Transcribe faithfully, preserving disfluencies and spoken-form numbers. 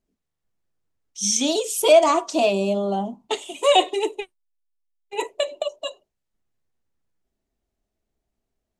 Gente, será que é ela?